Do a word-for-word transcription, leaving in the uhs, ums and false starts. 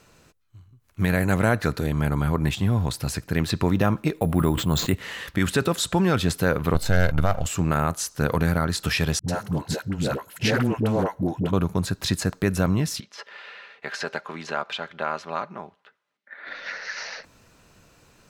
Miraj Navrátil, to je jméno mého dnešního hosta, se kterým si povídám i o budoucnosti. Vy už jste to vzpomněl, že jste v roce dva tisíce osmnáct odehráli sto šedesát koncertů za rok. V červnu toho roku to bylo dokonce třicet pět za měsíc. Jak se takový zápřah dá zvládnout?